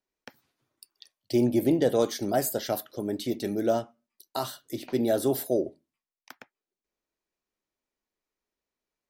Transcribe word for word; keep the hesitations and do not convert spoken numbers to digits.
Den Gewinn der Deutschen Meisterschaft kommentierte Müller: „Ach, ich bin ja so froh.